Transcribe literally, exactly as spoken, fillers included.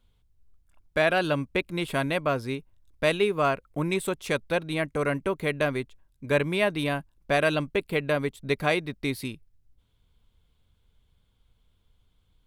Paralympic ਨਿਸ਼ਾਨੇਬਾਜ਼ੀ ਪਹਿਲੀ ਵਾਰ ਉੱਨੀ ਸੌ ਛਿਅੱਤਰ ਦੀਆਂ ਟੋਰੰਟੋ ਖੇਡਾਂ ਵਿੱਚ ਗਰਮੀਆਂ ਦੀਆਂ ਪੈਰਾਲੰਪਿਕ ਖੇਡਾਂ ਵਿੱਚ ਦਿਖਾਈ ਦਿੱਤੀ ਸੀ।